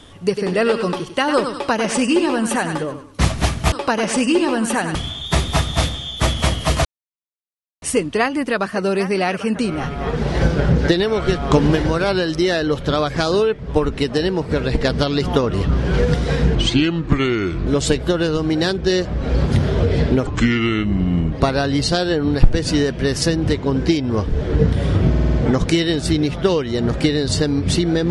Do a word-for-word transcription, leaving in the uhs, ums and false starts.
Defender lo conquistado para seguir avanzando. Para seguir avanzando. Central de Trabajadores de la Argentina. Tenemos que conmemorar el Día de los Trabajadores porque tenemos que rescatar la historia. Siempre los sectores dominantes nos quieren paralizar en una especie de presente continuo. Nos quieren sin historia, nos quieren sin, sin memoria.